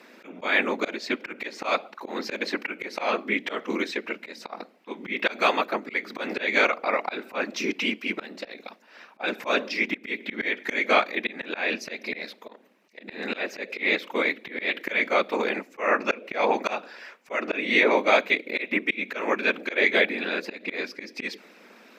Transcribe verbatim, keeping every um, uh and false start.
Wine होगा receptor के साथ, कौन से रिसेप्टर के साथ, बीटा टू रिसेप्टर के साथ, तो बीटा गामा कॉम्प्लेक्स बन जाएगा और अल्फा जीटीपी बन जाएगा। अल्फा जीटीपी एक्टिवेट करेगा एडेनिलाइल साइक्लेज को, एडेनिलाइल साइक्लेज को एक्टिवेट करेगा तो इन फर्दर क्या होगा, फर्दर ये होगा कि एटीपी की कन्वर्जन करेगा एडेनिलाइल साइक्लेज किस चीज